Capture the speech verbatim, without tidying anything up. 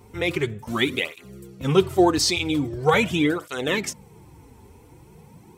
Make it a great day, and look forward to seeing you right here for the next